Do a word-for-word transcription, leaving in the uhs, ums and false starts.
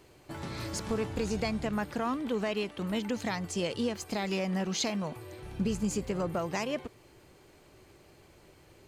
Според президента Макрон, доверието между Франция и Австралия е нарушено. Бизнесите в България